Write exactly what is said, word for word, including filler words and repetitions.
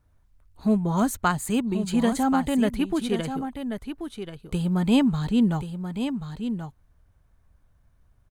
હું બોસ પાસે બીજી રજા માટે નથી પૂછી રહ્યો. તે મને મારી નોકરી મને મારી નોક